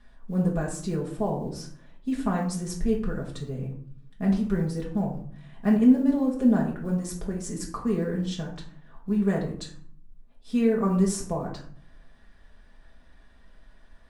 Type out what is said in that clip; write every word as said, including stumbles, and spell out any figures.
When the Bastille falls, he finds this paper of today, and he brings it home. And in the middle of the night, when this place is clear and shut, we read it. Here on this spot,